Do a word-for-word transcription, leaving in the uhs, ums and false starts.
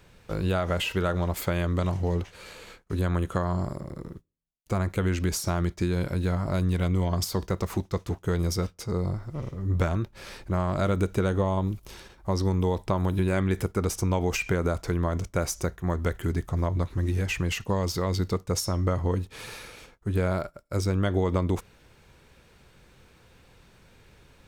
járásvilág van a fejemben, ahol ugye mondjuk a talán kevésbé számít így, így a, ennyire nuanszok, tehát a futtató környezetben. Én a, eredetileg a, azt gondoltam, hogy ugye említetted ezt a navos példát, hogy majd a tesztek majd beküldik a navnak, meg ilyesmi, és akkor az, az jutott eszembe, hogy ugye ez egy megoldandó